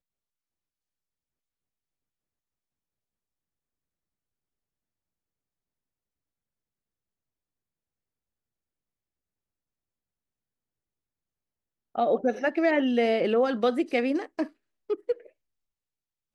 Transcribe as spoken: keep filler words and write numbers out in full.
اه، وكنت فاكره ال- اللي هو البادي الكابينه.